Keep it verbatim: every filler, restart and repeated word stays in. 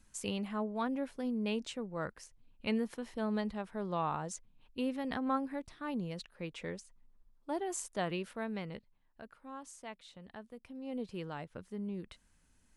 seeing how wonderfully nature works in the fulfillment of her laws, even among her tiniest creatures, let us study for a minute a cross-section of the community life of the newt.